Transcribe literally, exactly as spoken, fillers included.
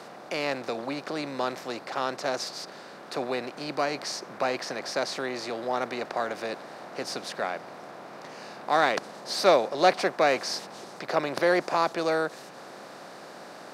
and the weekly, monthly contests to win e-bikes, bikes, and accessories. You'll want to be a part of it. Hit subscribe. All right, so electric bikes becoming very popular.